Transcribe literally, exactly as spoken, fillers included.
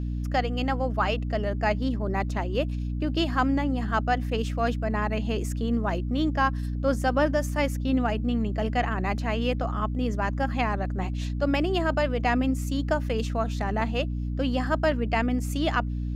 करेंगे ना वो वाइट कलर का ही होना चाहिए, क्योंकि हम ना यहाँ पर फेस वॉश बना रहे हैं स्किन वाइटनिंग का, तो ज़बरदस्त सा स्किन वाइटनिंग निकल कर आना चाहिए, तो आपने इस बात का ख्याल रखना है। तो मैंने यहाँ पर विटामिन सी का फेस वॉश डाला है, तो यहाँ पर विटामिन सी आप